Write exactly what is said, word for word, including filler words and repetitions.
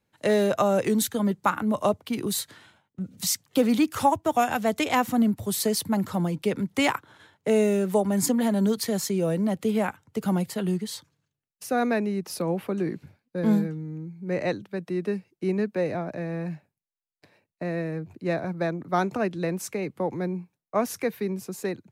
øh, og ønsket om et barn må opgives. Skal vi lige kort berøre, hvad det er for en proces, man kommer igennem der, øh, hvor man simpelthen er nødt til at se i øjnene, at det her, det kommer ikke til at lykkes? Så er man i et sorgforløb, øh, mm. med alt, hvad det indebærer af, af ja, at vandre et landskab, hvor man også skal finde sig selv